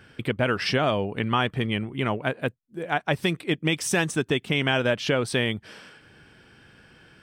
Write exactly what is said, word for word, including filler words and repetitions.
make a better show, in my opinion. You know, I, I, I think it makes sense that they came out of that show saying,